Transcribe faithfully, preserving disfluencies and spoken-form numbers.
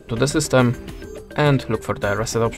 to the system and look for the reset option.